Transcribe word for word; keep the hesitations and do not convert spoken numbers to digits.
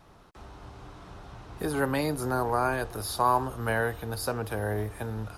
His remains now lie at the Somme American Cemetery in